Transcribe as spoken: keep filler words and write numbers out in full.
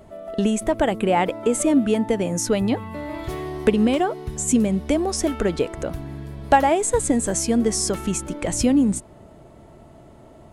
¿Lista para crear ese ambiente de ensueño? Primero, cimentemos el proyecto. Para esa sensación de sofisticación instantánea,